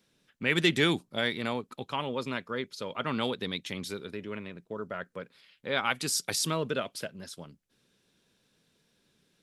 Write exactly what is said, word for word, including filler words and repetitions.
Maybe they do. Uh, you know, O'Connell wasn't that great, so I don't know what they make changes if they do anything in the quarterback. But yeah, I've just I smell a bit of upset in this one.